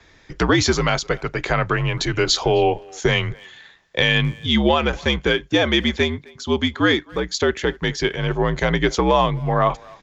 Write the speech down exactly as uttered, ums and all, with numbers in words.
the racism aspect that they kind of bring into this whole thing. And you want to think that, yeah, maybe things will be great, like Star Trek makes it, and everyone kind of gets along more often